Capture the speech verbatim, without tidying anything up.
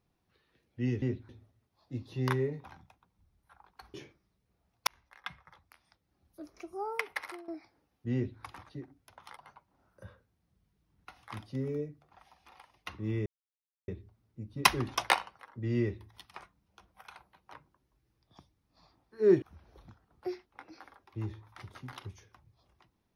Bir, iki, üç. Bir, iki, iki, bir, iki, üç. Bir, üç. Bir, iki, üç.